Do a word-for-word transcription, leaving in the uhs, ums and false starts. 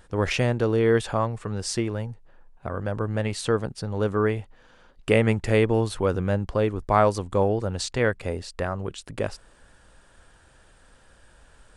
There were chandeliers hung from the ceiling. I remember many servants in livery, gaming tables where the men played with piles of gold, and a staircase down which the guests